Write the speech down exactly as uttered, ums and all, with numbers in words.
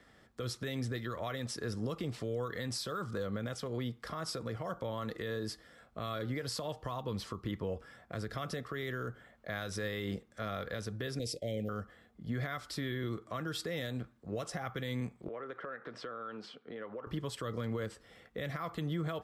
those things that your audience is looking for and serve them. And that's what we constantly harp on is uh, you got to solve problems for people. As a content creator, as a uh, as a business owner, you have to understand what's happening, what are the current concerns, you know, what are people struggling with, and how can you help